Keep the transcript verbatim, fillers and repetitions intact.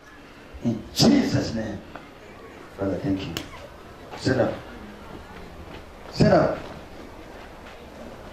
In Jesus' name. Father, thank you. Sit up. Sit up.